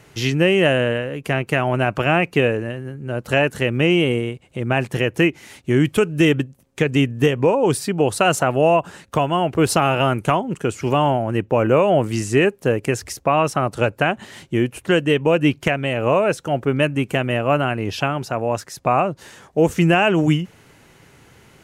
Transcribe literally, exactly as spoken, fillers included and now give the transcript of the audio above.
Imaginez euh, quand, quand on apprend que notre être aimé est, est maltraité. Il y a eu toutes des, que des débats aussi pour ça, à savoir comment on peut s'en rendre compte, que souvent on n'est pas là, on visite, euh, qu'est-ce qui se passe entre-temps. Il y a eu tout le débat des caméras. Est-ce qu'on peut mettre des caméras dans les chambres, savoir ce qui se passe? Au final, oui.